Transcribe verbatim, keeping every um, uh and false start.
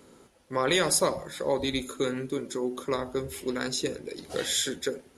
玛利亚萨尔是奥地利克恩顿州克拉根福南县的一个市镇。